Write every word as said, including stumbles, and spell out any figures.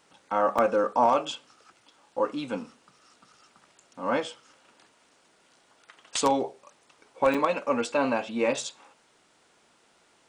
are either odd or even. Alright? So, while you might not understand that yet,